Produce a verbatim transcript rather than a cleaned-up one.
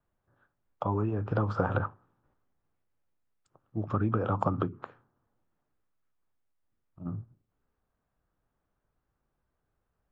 قوية كده وسهلة وقريبة إلى قلبك. مم.